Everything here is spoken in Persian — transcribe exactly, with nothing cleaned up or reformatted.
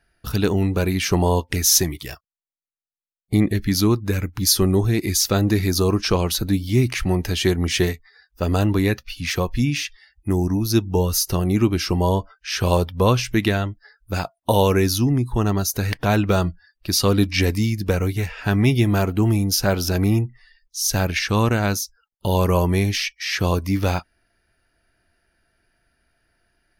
داخل اون برای شما قصه میگم. این اپیزود در بیست و نه اسفند هزار و چهارصد و یک منتشر میشه و من باید پیشا پیش نوروز باستانی رو به شما شاد باش بگم و آرزو میکنم از ته قلبم که سال جدید برای همه مردم این سرزمین سرشار از آرامش، شادی و